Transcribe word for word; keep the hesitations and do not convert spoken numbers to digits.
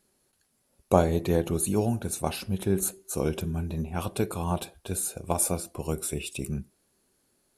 Bei der Dosierung des Waschmittels sollte man den Härtegrad des Wassers berücksichtigen.